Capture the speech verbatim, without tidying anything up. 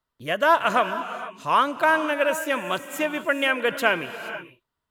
यदा अहं हाङ्ग्काङ्ग् नगरस्य मत्स्यविपण्यां गच्छामि